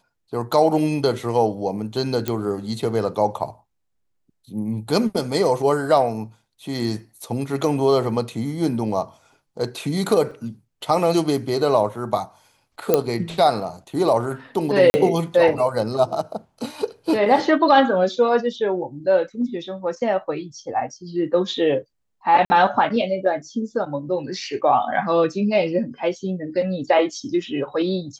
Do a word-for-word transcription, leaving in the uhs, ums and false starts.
就是高中的时候，我们真的就是一切为了高考，嗯，根本没有说是让我们去从事更多的什么体育运动啊。呃，体育课常常就被别的老师把课给占了，体育老师动不动对都找不着对人了。对，但是不管怎么说，就是我们的中学生活，现在回忆起来，其实都是还蛮怀念那段青涩懵懂的时光。然后今天也是很开心能跟你在一起，就是回忆以前。